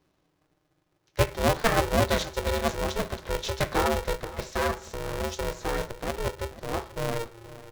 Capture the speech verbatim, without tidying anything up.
Ты плохо работаешь, у тебя невозможно подключить аккаунт. Это писать нужный сайт, поэтому ты плохой.